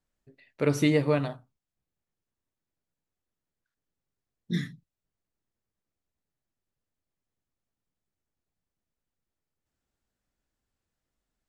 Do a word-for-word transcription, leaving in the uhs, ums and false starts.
Pero sí es buena.